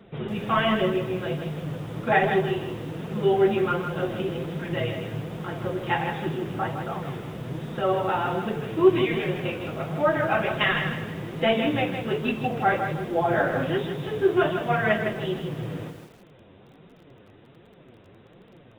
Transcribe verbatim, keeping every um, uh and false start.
We find that we can like gradually lower the amount of feedings per day until the cat actually eats by itself. So uh, with the food that you're going to take, so a quarter of a can, then you mix with equal parts of water, or just, just as much water as it needs.